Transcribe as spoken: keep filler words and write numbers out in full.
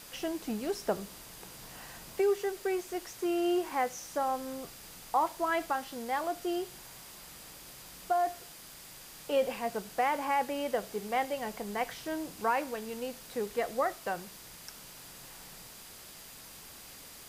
to use them. Fusion three sixty has some offline functionality, but it has a bad habit of demanding a connection right when you need to get work done.